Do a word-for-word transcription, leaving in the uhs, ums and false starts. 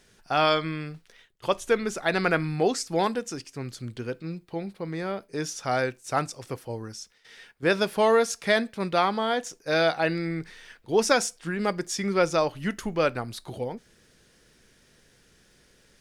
Ähm, trotzdem ist einer meiner Most Wanted, ich komme zum dritten Punkt von mir, ist halt Sons of the Forest. Wer The Forest kennt von damals, äh, ein großer Streamer beziehungsweise auch YouTuber namens Gronk.